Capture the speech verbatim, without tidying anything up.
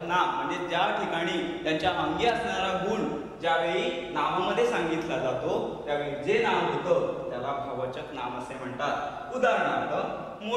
नाम म्हणजे ज्या ठिकाणी त्यांच्या अंगी असणारा गुण ज्यावेळी नावामध्ये सांगितला जातो त्यावेळी जे नाव होतं त्याला भाववाचक नाम असे म्हणतात. उदाहरणार्थ